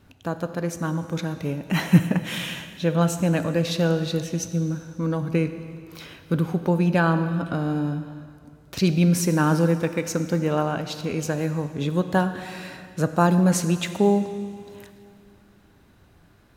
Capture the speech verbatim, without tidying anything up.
Táta tady s náma pořád je, že vlastně neodešel, že si s ním mnohdy v duchu povídám, tříbím si názory, tak jak jsem to dělala ještě i za jeho života, zapálíme svíčku